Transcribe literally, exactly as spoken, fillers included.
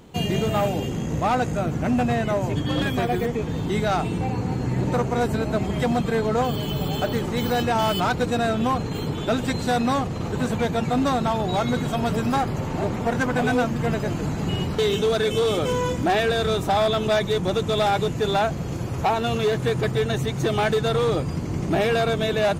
ಇದು ನಾವು ಬಹಳ ಖಂಡನೆ ನಾವು ಈಗ ಉತ್ತರ ಪ್ರದೇಶದ ಮುಖ್ಯಮಂತ್ರಿಗಳು ಅತಿ ಶೀಘ್ರದಲ್ಲಿ ಆ ನಾಲ್ಕು ಜನರನ್ನು ಗಲ್ ಶಿಕ್ಷೆಯನ್ನು ವಿಧಿಸಬೇಕಂತಂದು ನಾವು ವಾಲ್ಮೀಕಿ ಸಮಾಜದಿಂದ ಪ್ರತಿಭಟನೆಯನ್ನು ಹಮ್ಮಿಕೊಂಡಿದ್ದೇವೆ. ಇದುವರೆಗೂ ಮಹಿಳೆಯರು ಸ್ವಾವಲಂಬಿಯಾಗಿ ಬದುಕಲು ಆಗುತ್ತಿಲ್ಲ. ಕಾನೂನು ಎಷ್ಟೇ ಕಠಿಣ ಶಿಕ್ಷೆ ಮಾಡಿದರೂ ಮಹಿಳೆಯರ ಮೇಲೆ